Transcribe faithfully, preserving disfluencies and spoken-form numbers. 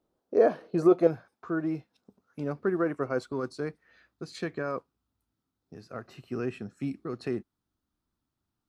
yeah, he's looking pretty, you know, pretty ready for high school, I'd say. Let's check out his articulation. Feet rotate